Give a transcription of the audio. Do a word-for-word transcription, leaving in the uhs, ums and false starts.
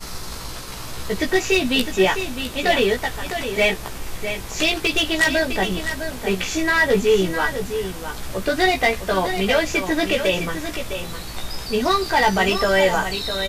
美しいビーチや緑豊かな自然、神秘的な文化に歴史のある寺院は訪れた人を魅了し続けています。日本からバリ島へは